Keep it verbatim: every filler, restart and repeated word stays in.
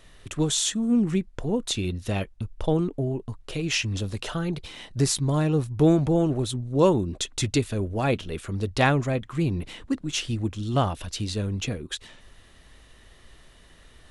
It was soon reported that upon all occasions of the kind, the smile of Bon-Bon was wont to differ widely from the downright grin with which he would laugh at his own jokes.